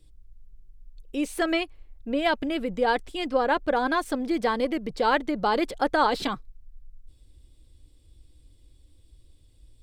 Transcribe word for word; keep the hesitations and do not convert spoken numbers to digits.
इस समें, में अपने विद्यार्थियें द्वारा पराना समझे जाने दे बिचार दे बारे च हताश आं।